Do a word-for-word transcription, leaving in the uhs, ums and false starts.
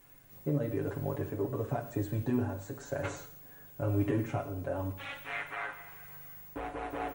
It may be a little more difficult, but the fact is we do have success and we do track them down.